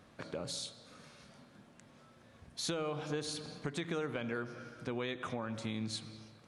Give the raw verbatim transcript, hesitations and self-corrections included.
us. So this particular vendor, the way it quarantines,